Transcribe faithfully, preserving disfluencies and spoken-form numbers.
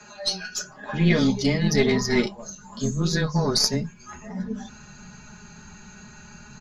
kuri iyo migenzereze ibuze hose